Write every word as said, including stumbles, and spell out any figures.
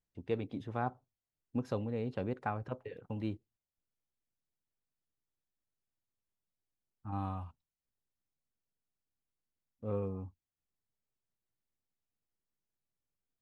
trực tiếp bên kỹ sư pháp. Mức sống cái đấy chả biết cao hay thấp để không đi. À, ừ,